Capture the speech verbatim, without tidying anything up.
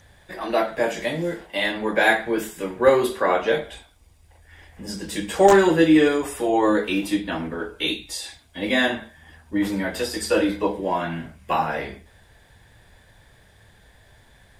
I'm Doctor Patrick Engler, and we're back with the ROSE project. This is the tutorial video for etude number eight. And again, we're using the Artistic Studies Book one by